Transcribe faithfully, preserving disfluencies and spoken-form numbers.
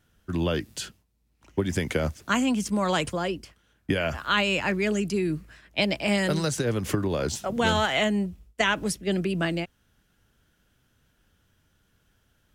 or light? What do you think, Kath? I think it's more like light. Yeah. I, I really do. And and Unless they haven't fertilized. Well, then. and that was going to be my next.